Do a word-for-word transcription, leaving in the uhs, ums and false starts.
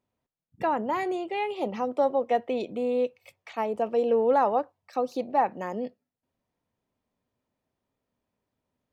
ก่อนหน้านี้ก็ยังเห็นทำตัวปกติดี ค ใครจะไปรู้ล่ะว่าเขาคิดแบบนั้น